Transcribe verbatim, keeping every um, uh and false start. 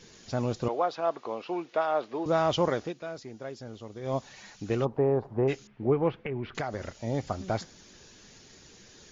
A nuestro WhatsApp, consultas, dudas o recetas y entráis en el sorteo de lotes de huevos Euskaber, ¿eh? Fantástico.